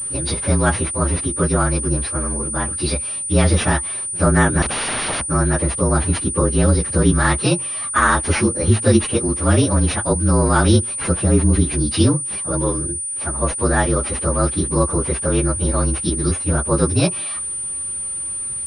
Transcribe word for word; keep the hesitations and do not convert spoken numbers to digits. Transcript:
Viem, že chcem vlastniť spoluvlastnícky podiel, ale nebudem členom Urbaru. Čiže viaže sa to na, na, no, na ten spoluvlastnícky podiel, že ktorý máte, a to sú historické útvary, oni sa obnovovali, socializmus ich zničil, lebo sa hospodárilo cestou veľkých blokov, cestou jednotných rolnických družstiev a podobne.